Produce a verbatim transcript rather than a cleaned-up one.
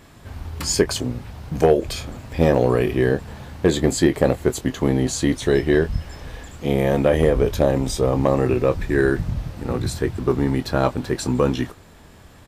six volt panel right here. As you can see, it kind of fits between these seats right here, and I have at times uh, mounted it up here, you know, just take the Bimini top and take some bungee